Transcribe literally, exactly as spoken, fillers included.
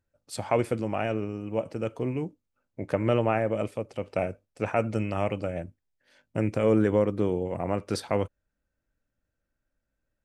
صحابي فضلوا معايا الوقت ده كله، وكملوا معايا بقى الفترة بتاعت لحد النهاردة يعني. انت قول لي برضو، عملت صحابك؟